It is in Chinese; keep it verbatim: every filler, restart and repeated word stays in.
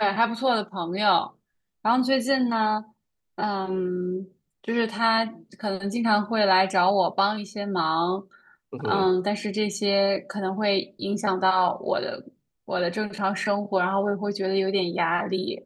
对，还不错的朋友。然后最近呢，嗯，就是他可能经常会来找我帮一些忙，嗯哼。嗯，但是这些可能会影响到我的我的正常生活，然后我也会觉得有点压力。